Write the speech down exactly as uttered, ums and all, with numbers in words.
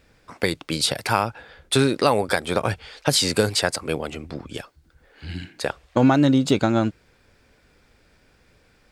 辈比起来，他就是让我感觉到，哎、欸，他其实跟其他长辈完全不一样。嗯，这样我蛮能理解刚刚